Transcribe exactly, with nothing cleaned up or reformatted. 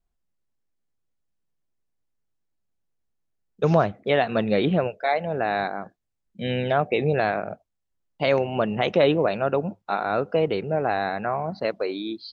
Đúng rồi, với lại mình nghĩ thêm một cái nữa là ừm, nó kiểu như là theo mình thấy cái ý của bạn nó đúng ở cái điểm đó là nó sẽ bị